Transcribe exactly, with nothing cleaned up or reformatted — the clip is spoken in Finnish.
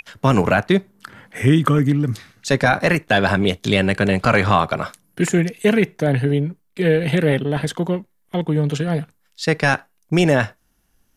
Panu Räty. Hei kaikille. Sekä erittäin vähän miettelijän näköinen Kari Haakana. Pysyin erittäin hyvin hereillä lähes koko alkujuontosi ajan. Sekä minä,